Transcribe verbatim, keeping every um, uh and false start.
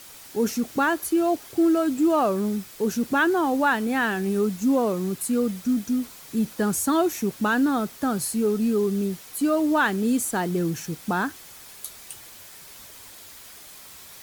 Òṣùpá tí ó kún lójú ọ̀run. Òṣùpá náà wà ní àárín ojú ọ̀run tí ó dúdú. Ìtànṣán òṣùpá náà tàn sí orí omi tí ó wà ní ìsàlẹ̀ òṣùpá.